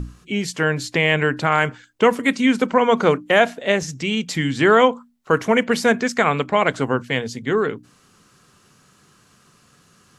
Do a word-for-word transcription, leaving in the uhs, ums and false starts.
Eastern Standard Time. Don't forget to use the promo code F S D twenty for a twenty percent discount on the products over at Fantasy Guru.